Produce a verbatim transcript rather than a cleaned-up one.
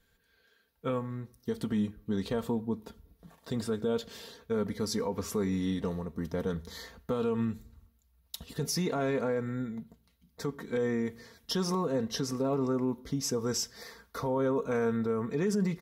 Um, you have to be really careful with things like that, uh, because you obviously don't want to breathe that in. But um, you can see I, I um, took a chisel and chiseled out a little piece of this coil, and um, it is indeed